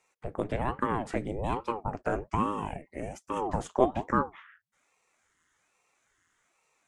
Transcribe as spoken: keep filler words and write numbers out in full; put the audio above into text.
que continúan con el seguimiento importante de este endoscópico.